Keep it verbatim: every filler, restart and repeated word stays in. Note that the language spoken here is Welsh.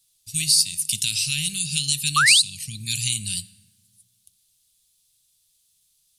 Pwysydd gyda haen o hylif ynyso rhwng yr haenau.